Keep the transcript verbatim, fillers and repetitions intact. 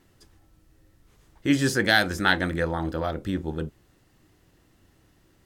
He's just a guy that's not going to get along with a lot of people, but